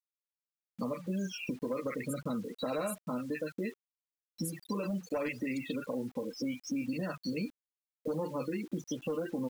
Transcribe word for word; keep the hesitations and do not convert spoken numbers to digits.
আমার কোনো শুক্রবার বা এখানে সানডে, তারা সানডেটাকে পিসফুল এবং কোয়াইট ডে হিসেবে কাউন্ট করে। এই এই দিনে আপনি কোনোভাবেই উচ্চস্বরে কোনো